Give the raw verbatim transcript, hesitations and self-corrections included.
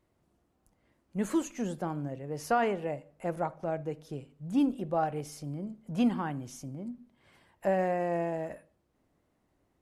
Nüfus cüzdanları vesaire evraklardaki din ibaresinin, din hanesinin e,